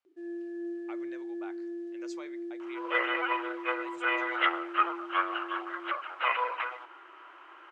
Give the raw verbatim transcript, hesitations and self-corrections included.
I would never go back. And that's why we, I created life.